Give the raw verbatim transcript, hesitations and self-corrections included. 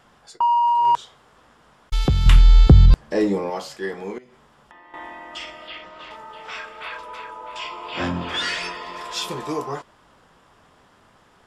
That's a question. Hey, you wanna watch a scary movie? She's gonna do it, bro.